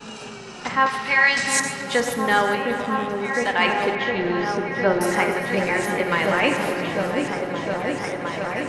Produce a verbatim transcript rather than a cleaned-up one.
Have parents just knowing that I could choose those types of figures in my life.